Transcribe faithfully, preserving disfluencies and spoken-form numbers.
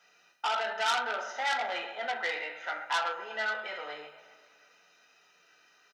Avendando's family immigrated from Avellino, Italy.